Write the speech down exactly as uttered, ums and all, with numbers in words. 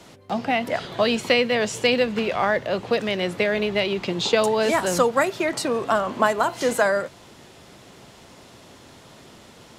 Okay. Yeah. Well, you say there's state-of-the-art equipment. Is there any that you can show us? Yeah, so right here to um, my left is our